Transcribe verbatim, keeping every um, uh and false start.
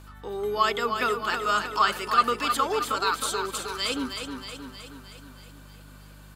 Oh, I don't know, Peppa. I think I'm a bit old for that sort of thing.